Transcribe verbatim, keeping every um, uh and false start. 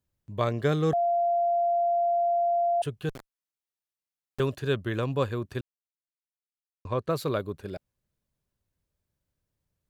ବାଙ୍ଗାଲୋର ଯୋଗ୍ୟ ଯେଉଁଥିରେ ବିଳମ୍ବ ହେଉଥିଲା, ହତାଶ ଲାଗୁଥିଲା।